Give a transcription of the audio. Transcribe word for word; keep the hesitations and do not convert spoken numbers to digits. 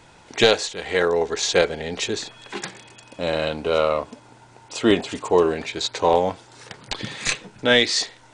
just a hair over seven inches and uh, three and three quarter inches tall. Nice